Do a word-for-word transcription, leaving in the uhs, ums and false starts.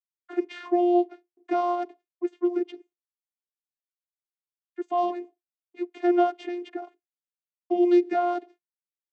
Control God with religion. You're falling. You cannot change God. Only God